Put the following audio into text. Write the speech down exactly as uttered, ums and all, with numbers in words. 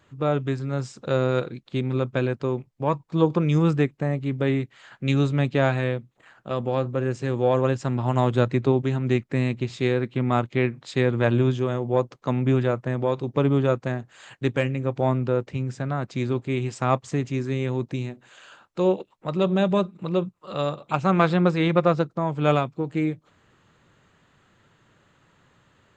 बार business की मतलब पहले तो बहुत लोग तो न्यूज़ देखते हैं कि भाई न्यूज़ में क्या है। अ, बहुत बार जैसे वॉर वाली संभावना हो जाती है तो भी हम देखते हैं कि शेयर के मार्केट शेयर वैल्यूज जो है वो बहुत कम भी हो जाते हैं, बहुत ऊपर भी हो जाते हैं, डिपेंडिंग अपॉन द थिंग्स, है ना, चीज़ों के हिसाब से चीज़ें ये होती हैं। तो मतलब मैं बहुत मतलब अ, आसान भाषा में बस यही बता सकता हूँ फिलहाल आपको कि